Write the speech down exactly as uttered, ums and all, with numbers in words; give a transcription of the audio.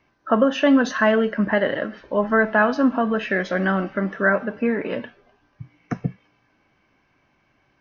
Publishing was highly competitive; over a thousand publishers are known from throughout the period.